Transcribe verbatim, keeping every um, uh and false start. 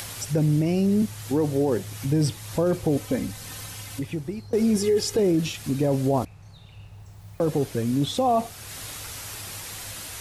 It's the main reward, this purple thing. If you beat the easier stage, you get one purple thing. You saw